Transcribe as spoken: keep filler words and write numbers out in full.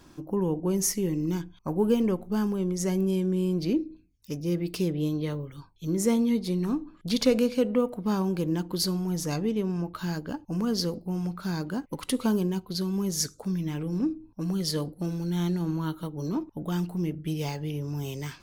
mukulu ogw'ensi yonna ogugenda okubaamu emizannyo emingi egy'ebika eby'enjawulo. Emizannyo gino gitegekeddwa okubaawo ng'ennaku z'omwezi abiri mu mukaaga omwezi ogw'omukaaga okutuuka ng'ennaku z'omwezi kkumi na lumu omwezi ogw'omunaana omwaka guno ogwa nkumi bbiri abiri mu ena.